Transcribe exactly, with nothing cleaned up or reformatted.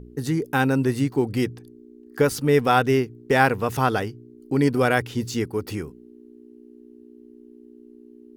जी आनन्दजीको गीत कसमे वादे प्यार वफालाई उनीद्वारा खिचिएको थियो।